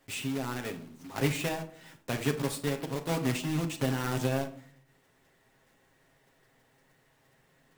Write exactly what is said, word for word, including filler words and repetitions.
já nevím, z Maryše, takže prostě jako pro toho dnešního čtenáře